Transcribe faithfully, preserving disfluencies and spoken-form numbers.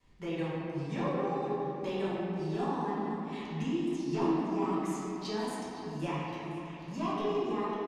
They don't yawn, they don't yawn. These yak yaks just yak. Yakety yak.